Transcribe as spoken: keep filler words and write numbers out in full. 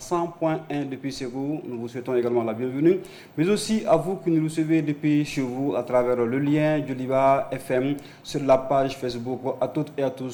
cent point un depuis Ségou, nous vous souhaitons également la bienvenue, mais aussi à vous qui nous recevez depuis chez vous à travers le lien Joliba F M sur la page Facebook. À toutes et à tous,